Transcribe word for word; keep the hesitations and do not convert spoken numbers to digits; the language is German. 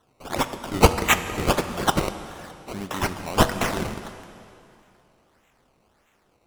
mit diesem Haus.